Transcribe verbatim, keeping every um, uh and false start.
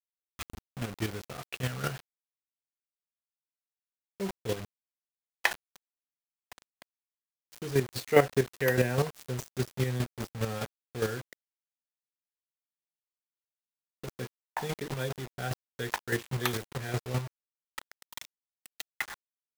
I'm going to do this off camera. Hopefully. This is a destructive teardown since this unit does not work. I think it might be past the expiration date if it has one.